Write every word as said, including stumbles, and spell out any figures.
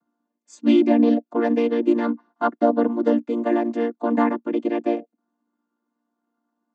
ஸ்வீடனில் குழந்தைகள் தினம் அக்டோபர் முதல் திங்களன்று கொண்டாடப்படுகிறது.